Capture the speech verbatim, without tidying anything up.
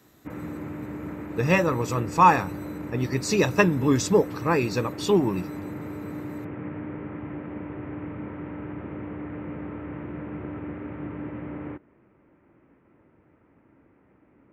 The heather was on fire, and you could see a thin blue smoke rising up slowly.